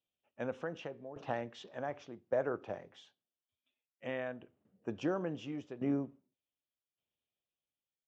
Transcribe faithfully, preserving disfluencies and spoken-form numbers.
And the French had more tanks and actually better tanks. And the Germans used a new